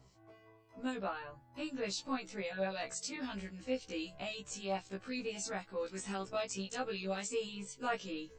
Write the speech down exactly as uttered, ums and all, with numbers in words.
Mobile. English point three hundred by two hundred fifty, A T F. The previous record was held by T W I C's Likey.